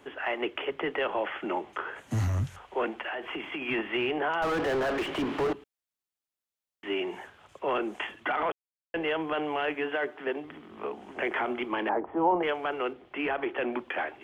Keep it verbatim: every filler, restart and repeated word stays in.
Das ist eine Kette der Hoffnung. Mhm. Und als ich sie gesehen habe, dann habe ich die bunt gesehen. Und daraus dann irgendwann mal gesagt, wenn, dann kam die meine Aktion irgendwann und die habe ich dann Mut